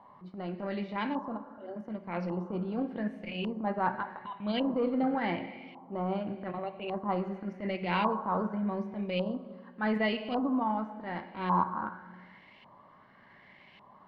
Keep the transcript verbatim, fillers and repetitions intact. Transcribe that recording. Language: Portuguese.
né? Então ele já nasceu na França, no caso ele seria um francês, mas a, a mãe dele não é, né? Então ela tem as raízes no Senegal e tal, os irmãos também. Mas aí quando mostra a,